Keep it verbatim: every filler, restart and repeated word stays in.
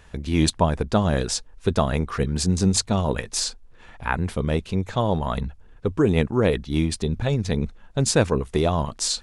used by the dyers for dyeing crimsons and scarlets, and for making carmine, a brilliant red used in painting and several of the arts.